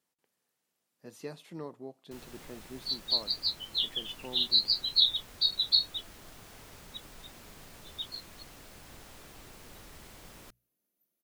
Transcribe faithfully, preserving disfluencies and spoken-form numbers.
As the astronaut walked into the translucent pod, it transformed into